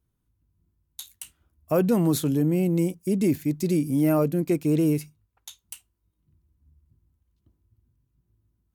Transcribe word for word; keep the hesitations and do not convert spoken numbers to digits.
ọdún mùsùlùmí ní ìdí-l-fitri ìyẹn ọdún kékeré.